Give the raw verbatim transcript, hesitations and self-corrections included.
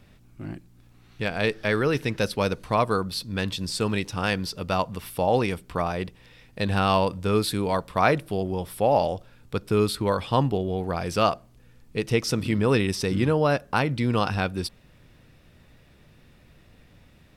Right. Yeah, I, I really think that's why the Proverbs mention so many times about the folly of pride and how those who are prideful will fall, but those who are humble will rise up. It takes some humility to say, you know what, I do not have this